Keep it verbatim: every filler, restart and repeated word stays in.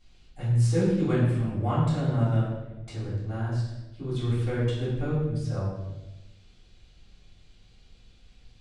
And so he went from one to another, till at last he was referred to the Pope himself.